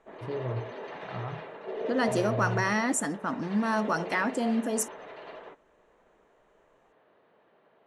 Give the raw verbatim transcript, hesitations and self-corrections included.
Đó. Tức là chỉ có quảng bá sản phẩm, quảng cáo trên Facebook